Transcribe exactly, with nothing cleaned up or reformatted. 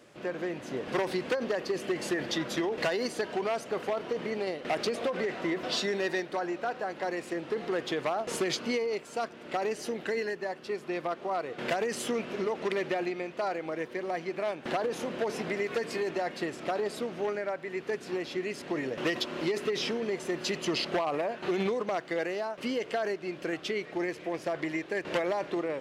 Intervenție. Profităm de acest exercițiu ca ei să cunoască foarte bine acest obiectiv și în eventualitatea în care se întâmplă ceva, să știe exact care sunt căile de acces de evacuare, care sunt locurile de alimentare, mă refer la hidrant, care sunt posibilitățile de acces, care sunt vulnerabilitățile și riscurile. Deci este și un exercițiu școală în urma căreia fiecare dintre cei cu responsabilități pe latură